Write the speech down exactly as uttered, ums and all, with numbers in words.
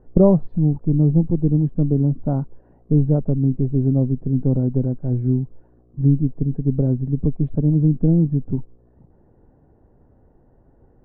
próximo, que nós não poderemos também lançar exatamente às dezenove e trinta horário de Aracaju, vinte e trinta de Brasília, porque estaremos em trânsito.